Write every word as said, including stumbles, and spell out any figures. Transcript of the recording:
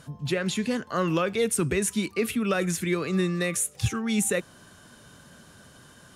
gems, you can unlock it. So basically, if you like this video, in the next three seconds